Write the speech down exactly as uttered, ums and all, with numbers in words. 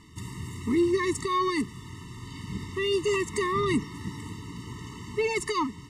Where are you guys going? Where are you guys going? Where are you guys going?